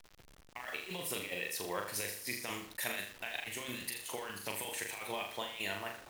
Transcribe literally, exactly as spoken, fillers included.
are able to get it to work, because I see some kind of, I joined the Discord and some folks are talking about playing, and I'm like,